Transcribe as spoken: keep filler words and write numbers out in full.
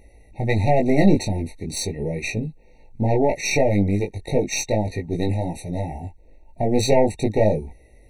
Having hardly any time for consideration, my watch showing me that the coach started within half an hour, I resolved to go.